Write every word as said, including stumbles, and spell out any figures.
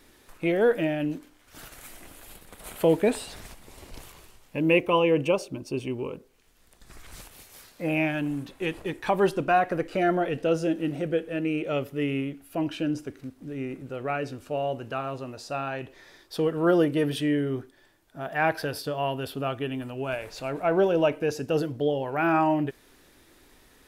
here and focus and make all your adjustments as you would. And it, it covers the back of the camera. It doesn't inhibit any of the functions, the, the, the rise and fall, the dials on the side. So it really gives you uh, access to all this without getting in the way. So I, I really like this. It doesn't blow around.